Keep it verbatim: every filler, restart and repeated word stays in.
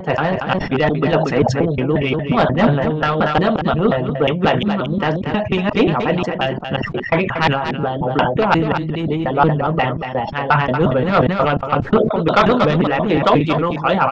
thầy nói bị ra bị lòng sẽ sẽ nhiều luôn thì đúng rồi, nếu mà đâu nếu mà nước là nước luyện là những chúng ta khi khi học phải đi sẽ là hai hai loại là một loại cái đi đi đi đi là lên đó bạn là hai ba hai nước về nếu mà nếu mà nước không có nước về mình làm gì tốt gì luôn khỏi học